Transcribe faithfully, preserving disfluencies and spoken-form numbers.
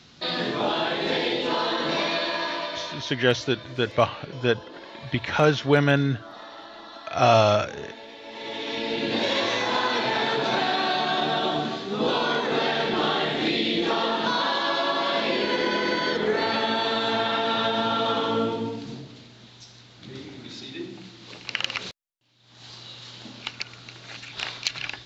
Suggests that that that because women uh,